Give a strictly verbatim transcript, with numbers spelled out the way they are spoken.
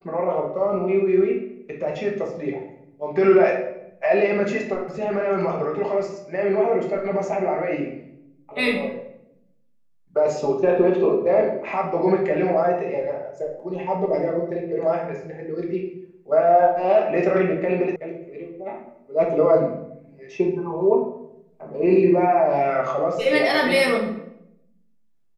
من ورا غلطان وي وي وي انت هتشيل التصليح. قلت له لا، قال لي يا اما تشيل التصليح يا اما نعمل محضر. قلت له خلاص نعمل محضر واستنى بقى صاحب العربيه يجي. حلو. بس وطلعت وقفت قدام حبه جم اتكلموا معايا يعني سابوني حبه بعدين جم تاني اتكلموا معايا احنا عايزين نحل ودي، ولقيت الراجل بيتكلم بيتكلم كتير وبتاع، بدات اللي هو شد انا وهو قام قايل لي بقى خلاص تقريبا اتقلب ليه يا رامي؟